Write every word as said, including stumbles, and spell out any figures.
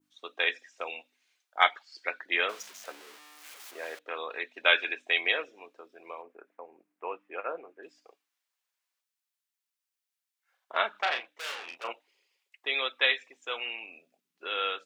os hotéis que são aptos para crianças também. E aí, pela que idade eles têm mesmo? Teus irmãos são doze anos, é isso? Ah, tá, então, então tem hotéis que são uh,